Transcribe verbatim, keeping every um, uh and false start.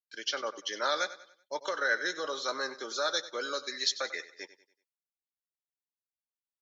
matriciana originale, occorre rigorosamente usare quello degli spaghetti.